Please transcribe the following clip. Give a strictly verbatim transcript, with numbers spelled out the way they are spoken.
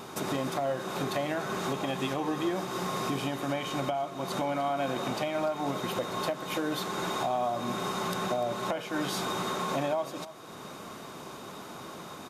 At the entire container, looking at the overview, gives you information about what's going on at a container level with respect to temperatures, um, uh, pressures, and it also